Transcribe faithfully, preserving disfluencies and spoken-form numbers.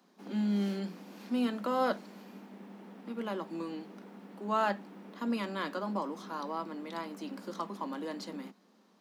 อืมไม่งั้นก็ไม่เป็นไรหรอกมึงกูว่าถ้าไม่งั้นน่ะก็ต้องบอกลูกค้าว่ามันไม่ได้จริงๆคือเขาเพิ่งขอมาเลื่อนใช่ไหม